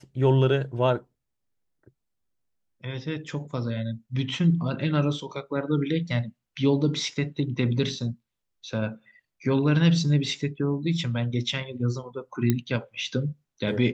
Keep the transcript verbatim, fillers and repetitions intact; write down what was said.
yolları var. Evet, evet, çok fazla yani. Bütün en ara sokaklarda bile yani bir yolda bisikletle gidebilirsin. Mesela yolların hepsinde bisiklet yolu olduğu için ben geçen yıl yazın orada kuryelik yapmıştım. Ya Evet. bir